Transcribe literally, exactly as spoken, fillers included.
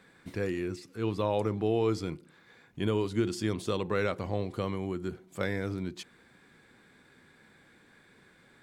I tell you, it was all them boys, and, you know, it was good to see them celebrate after homecoming with the fans and the